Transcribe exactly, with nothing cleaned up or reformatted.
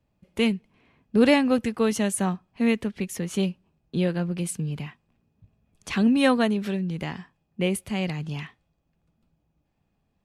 어쨌든 노래 한 곡 듣고 오셔서 해외 토픽 소식 이어가 보겠습니다. 장미여관이 부릅니다. 내 스타일 아니야.